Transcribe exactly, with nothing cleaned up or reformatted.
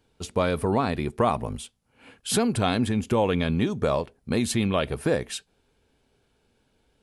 by a variety of problems. Sometimes installing a new belt may seem like a fix,